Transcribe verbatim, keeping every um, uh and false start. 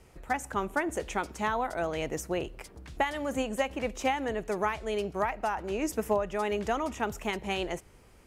Press conference at Trump Tower earlier this week. Bannon was the executive chairman of the right-leaning Breitbart News before joining Donald Trump's campaign as